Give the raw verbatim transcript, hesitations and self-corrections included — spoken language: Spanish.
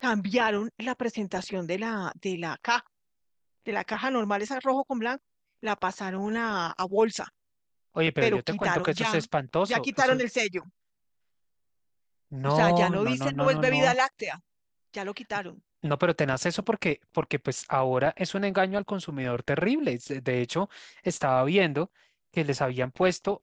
cambiaron la presentación de la, de la caja. De la caja normal, esa rojo con blanco, la pasaron a, a bolsa. Oye, pero, pero yo te cuento que eso ya, es espantoso. Ya quitaron eso... el sello. No, o sea, ya no, no dicen no, no, no es bebida no. láctea. Ya lo quitaron. No, pero tenaz eso porque, porque pues ahora es un engaño al consumidor terrible. De hecho, estaba viendo que les habían puesto